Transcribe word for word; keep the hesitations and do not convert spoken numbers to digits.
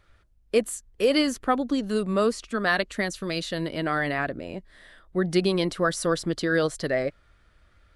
It's, it is probably the most dramatic transformation in our anatomy. We're digging into our source materials today.